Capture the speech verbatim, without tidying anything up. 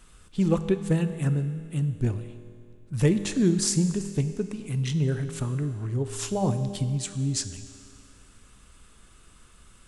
He looked at Van Emmon and Billy. They too seemed to think that the engineer had found a real flaw in Kinney's reasoning.